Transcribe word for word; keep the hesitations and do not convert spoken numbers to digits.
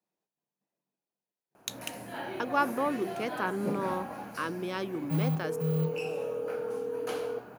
Agbábọ́ọ̀lù kẹta na àmì ayò mẹ́ta sí